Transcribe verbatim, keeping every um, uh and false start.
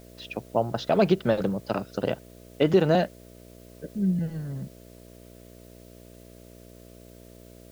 Çok bambaşka ama gitmedim o taraflara ya. Edirne. Hmm.